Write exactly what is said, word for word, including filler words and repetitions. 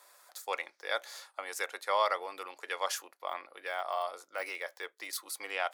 forintért, ami azért, hogyha arra gondolunk, hogy a vasútban ugye a legégetőbb tíz-húsz milliárd